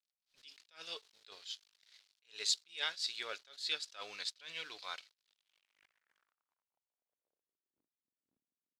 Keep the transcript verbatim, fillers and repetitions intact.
Dictado dos. El espía siguió al taxi hasta un extraño lugar.